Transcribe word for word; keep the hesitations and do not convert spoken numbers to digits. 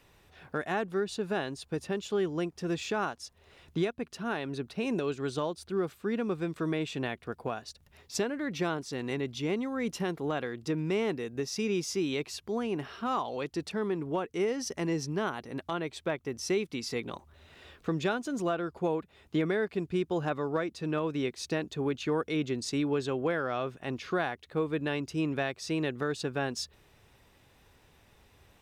or adverse events potentially linked to the shots. The Epoch Times obtained those results through a Freedom of Information Act request. Senator Johnson, in a January tenth letter, demanded the C D C explain how it determined what is and is not an unexpected safety signal. From Johnson's letter, quote, "The American people have a right to know the extent to which your agency was aware of and tracked COVID nineteen vaccine adverse events."